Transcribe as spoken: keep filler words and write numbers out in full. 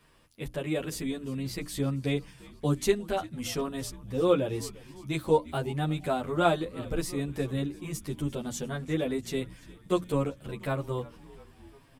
estaría recibiendo una inyección de ochenta millones de dólares, dijo a Dinámica Rural el presidente del Instituto Nacional de la Leche, doctor Ricardo